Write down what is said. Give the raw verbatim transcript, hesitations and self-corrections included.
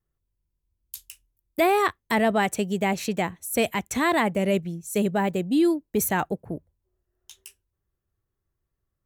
Ɗaya a raba ta gida shida sai a tara da rabi zai ba da biyu bisa uku.